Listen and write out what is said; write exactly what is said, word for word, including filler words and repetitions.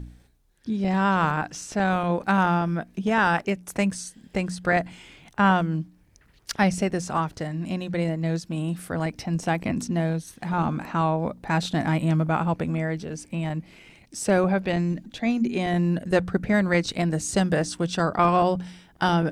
Yeah. So, um, yeah, it's thanks, thanks, Britt. Um, I say this often. Anybody that knows me for like ten seconds knows um, how passionate I am about helping marriages. And so have been trained in the Prepare, Enrich, and the SYMBIS, which are all um,